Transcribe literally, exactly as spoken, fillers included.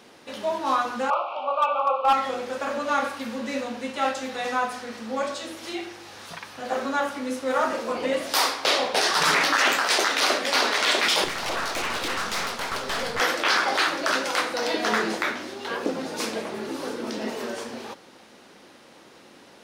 Команда комунального закладу Татарбунарський будинок дитячої та юнацької творчості Татарбунарської міської ради Одеської області.